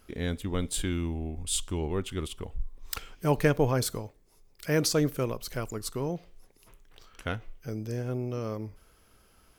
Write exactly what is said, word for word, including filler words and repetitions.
And you went to school. Where did you go to school? El Campo High School and Saint Philip's Catholic School. Okay. And then um,